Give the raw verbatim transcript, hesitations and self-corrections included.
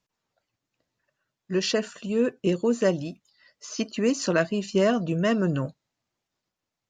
Le chef-lieu est Rosalie, située sur la rivière du même nom.